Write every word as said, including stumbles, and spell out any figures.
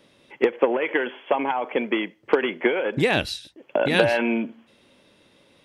if the Lakers somehow can be pretty good, yes, uh, yes. then